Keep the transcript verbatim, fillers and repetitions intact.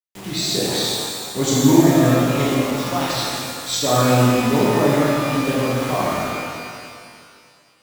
fifty-six was a movie that became a classic, starring Lord Byron and Deborah Carr.